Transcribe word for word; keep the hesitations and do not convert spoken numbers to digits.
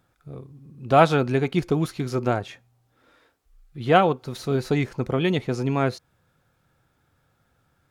даже для каких-то узких задач. Я вот в своих направлениях я занимаюсь